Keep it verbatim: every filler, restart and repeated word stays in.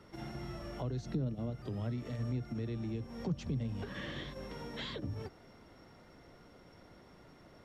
और इसके अलावा तुम्हारी अहमियत मेरे लिए कुछ भी नहीं है।